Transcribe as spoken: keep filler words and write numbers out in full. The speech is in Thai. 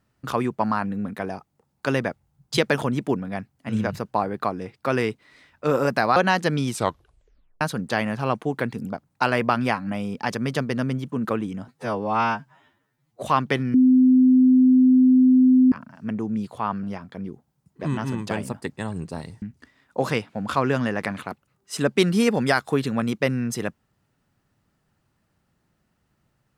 เขาอยู่ประมาณนึงเหมือนกันแล้วก็เลยแบบเทียบเป็นคนญี่ปุ่นเหมือนกันอันนี้แบบสปอยไว้ก่อนเลยก็เลยเออเออแต่ว่าก็น่าจะมีน่าสนใจนะถ้าเราพูดกันถึงแบบอะไรบางอย่างในอาจจะไม่จำเป็นต้องเป็นญี่ปุ่นเกาหลีเนาะแต่ว่าความเป็นมันดูมีความอย่างกันอยู่แบบน่าสนใจเป็น subject ที่น่าสนใจโอเคผมเข้าเรื่องเลยแล้วกันครับศิลปินที่ผมอยากคุยถึงวันนี้เป็นศิล